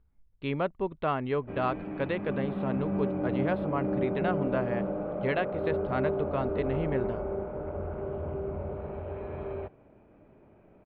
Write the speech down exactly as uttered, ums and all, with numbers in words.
ਕੀਮਤ ਭੁਗਤਾਨਯੋਗ ਡਾਕ ਕਦੇ ਕਦਾਈਂ ਸਾਨੂੰ ਕੁਝ ਅਜਿਹਾ ਸਮਾਨ ਖਰੀਦਣਾ ਹੁੰਦਾ ਹੈ ਜਿਹੜਾ ਕਿਸੇ ਸਥਾਨਕ ਦੁਕਾਨ ਤੇ ਨਹੀਂ ਮਿਲਦਾ।